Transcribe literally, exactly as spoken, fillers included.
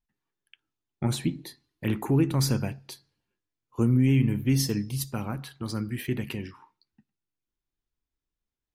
Ensuite, elle courait en savates, remuait une vaisselle disparate dans un buffet d'acajou.